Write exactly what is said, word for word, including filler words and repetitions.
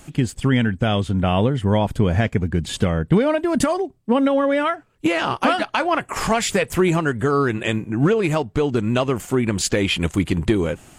is three hundred thousand dollars. We're off to a heck of a good start. Do we want to do a total? You want to know where we are? Yeah, huh? I, I want to crush that three hundred G R and, and really help build another Freedom station if we can do it.